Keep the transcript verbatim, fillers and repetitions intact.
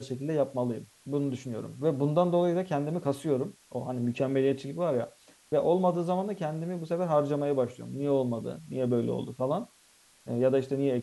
şekilde yapmalıyım. Bunu düşünüyorum. Ve bundan dolayı da kendimi kasıyorum. O hani mükemmeliyetçilik var ya. Ve olmadığı zaman da kendimi bu sefer harcamaya başlıyorum. Niye olmadı? Niye böyle oldu falan. E, ya da işte niye